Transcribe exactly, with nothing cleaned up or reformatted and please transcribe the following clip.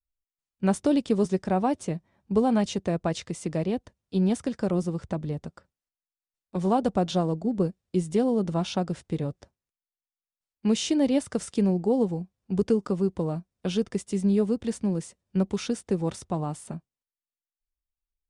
На столике возле кровати была начатая пачка сигарет и несколько розовых таблеток. Влада поджала губы и сделала два шага вперед. Мужчина резко вскинул голову, бутылка выпала, жидкость из нее выплеснулась на пушистый ворс паласа.